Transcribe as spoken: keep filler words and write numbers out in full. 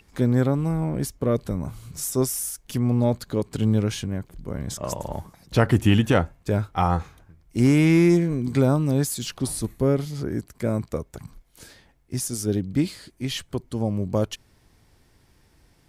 Сканирана, изпратена. С кимоно, така тренираше някакво бойни изкуство. Чакай, ти или тя? Тя. А. И гледам, нали, всичко супер и така нататък. И се зарибих и ще пътувам обаче.